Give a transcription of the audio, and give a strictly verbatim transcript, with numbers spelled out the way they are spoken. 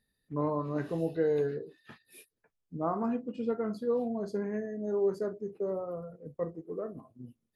No, no es como que nada más escucho esa canción o ese género o ese artista en particular, no.